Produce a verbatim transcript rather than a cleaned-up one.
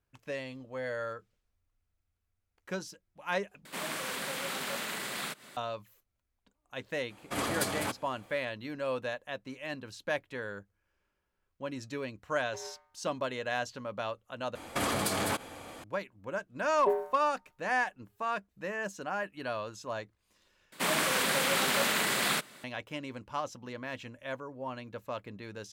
thing where, because I, of, I think, if you're a James Bond fan, you know that at the end of Spectre, when he's doing press, somebody had asked him about another, wait, what? I, no, fuck that, and fuck this, and I, you know, it's like, I can't even possibly imagine ever wanting to fucking do this